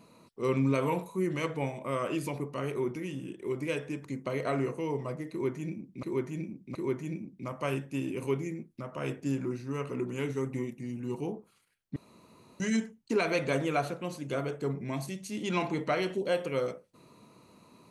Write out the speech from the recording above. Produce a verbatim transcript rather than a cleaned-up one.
Euh, nous l'avons cru, mais bon, euh, ils ont préparé Audrey. Audrey a été préparée à l'Euro, malgré que Audrey, que Audrey- que Audrey n'a pas été, Rodri n'a pas été le joueur, le meilleur joueur de, de l'Euro. Vu qu'il avait gagné la Champions League avec Man City, ils l'ont préparé pour être euh,